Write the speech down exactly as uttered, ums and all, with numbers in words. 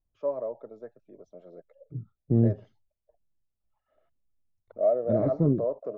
شهر اهو كده اذاكر فيه بس مش هذاكر. مش مم. قادر. عارف انا حالة اصلا التوتر